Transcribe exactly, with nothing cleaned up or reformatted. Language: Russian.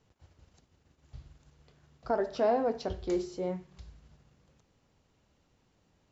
карачаево черкесия